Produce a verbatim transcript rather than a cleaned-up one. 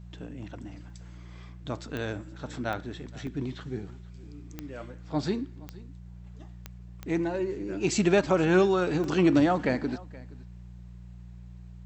in gaat nemen. Dat uh, gaat vandaag dus in principe niet gebeuren. Ja, maar... Francine? En, uh, ik zie de wethouder heel, uh, heel dringend naar jou kijken. Dus...